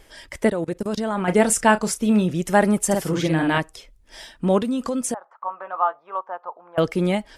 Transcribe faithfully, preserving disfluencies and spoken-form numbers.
kterou vytvořila maďarská kostýmní výtvarnice Fružina Nať. Módní koncert kombinoval dílo této umělkyně